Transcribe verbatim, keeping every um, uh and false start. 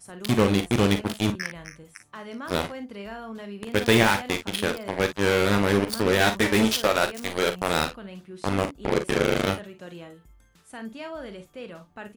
ironikus, ironikus Además fue entregada una vivienda a játék is, vagy nem a jó szó a játék, de nincs családcím, vagy a család. Annak, hogy... Santiago del Estero